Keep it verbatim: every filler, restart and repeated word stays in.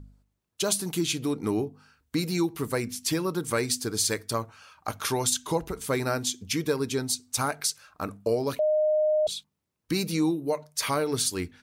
Just in case you don't know, B D O provides tailored advice to the sector across corporate finance, due diligence, tax and all accounts. B D O work tirelessly